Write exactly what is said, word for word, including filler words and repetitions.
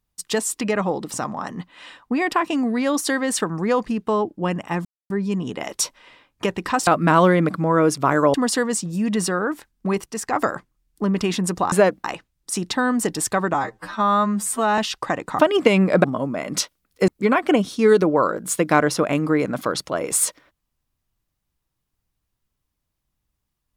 just to get a hold of someone. We are talking real service from real people whenever you need it. Get the custom about Mallory McMorrow's viral customer service you deserve with Discover. Limitations apply. That I see terms at discover.com slash credit card. Funny thing about the moment is you're not going to hear the words that got her so angry in the first place.